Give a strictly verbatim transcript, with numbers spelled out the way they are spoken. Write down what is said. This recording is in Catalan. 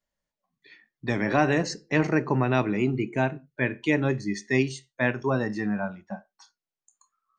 De vegades és recomanable indicar per què no existeix pèrdua de generalitat.